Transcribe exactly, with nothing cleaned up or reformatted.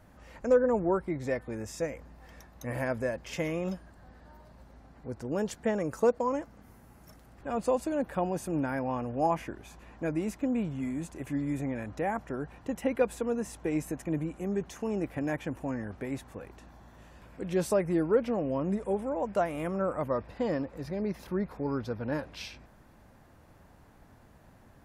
And they're going to work exactly the same. You're going to have that chain with the linch pin and clip on it. Now it's also going to come with some nylon washers. Now these can be used if you're using an adapter to take up some of the space that's going to be in between the connection point and your base plate. But just like the original one, the overall diameter of our pin is going to be three quarters of an inch.